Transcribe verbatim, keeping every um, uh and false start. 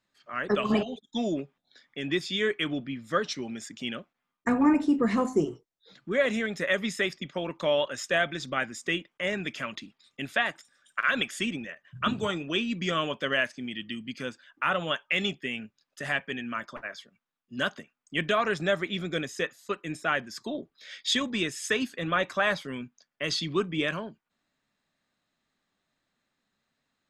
All right, the whole school, and this year it will be virtual, Miz Aquino. I want to keep her healthy. We're adhering to every safety protocol established by the state and the county. In fact, I'm exceeding that. I'm going way beyond what they're asking me to do because I don't want anything to happen in my classroom. Nothing. Your daughter's never even going to set foot inside the school. She'll be as safe in my classroom as she would be at home.